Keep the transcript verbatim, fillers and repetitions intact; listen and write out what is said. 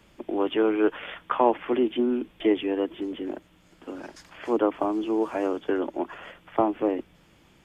我就是靠福利金解决的经济的，对，付的房租还有这种饭费。